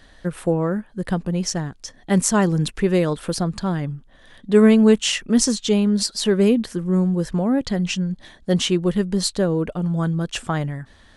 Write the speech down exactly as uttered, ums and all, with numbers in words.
Therefore the company sat, and silence prevailed for some time, during which Missus James surveyed the room with more attention than she would have bestowed on one much finer.